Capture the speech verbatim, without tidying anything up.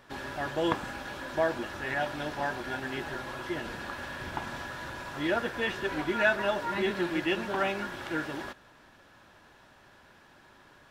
are both barbless. They have no barbels underneath their chin. The other fish that we do have in Elk Creek that we didn't bring, there's a